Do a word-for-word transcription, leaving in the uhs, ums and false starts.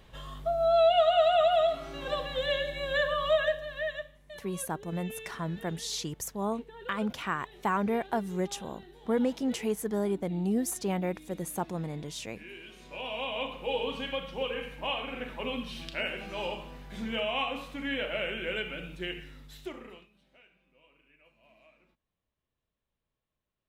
Three supplements come from sheep's wool. I'm Kat, founder of Ritual. We're making traceability the new standard for the supplement industry.